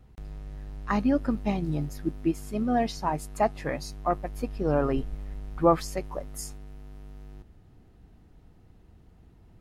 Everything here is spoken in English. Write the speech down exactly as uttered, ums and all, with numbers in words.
Ideal companions would be similar-sized tetrads or particularly dwarf cichlids.